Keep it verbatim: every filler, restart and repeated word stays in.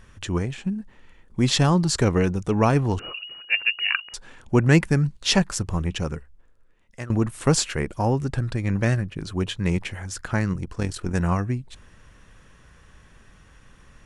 situation, we shall discover that the rival would make them checks upon each other, and would frustrate all of the tempting advantages which nature has kindly placed within our reach.